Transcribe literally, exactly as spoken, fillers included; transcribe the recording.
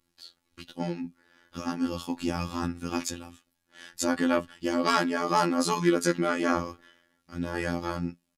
פתאום ראה מרחוק יערן ורץ אליו. צעק אליו, יערן, יערן, עזור לי לצאת מהיער. ענה יערן,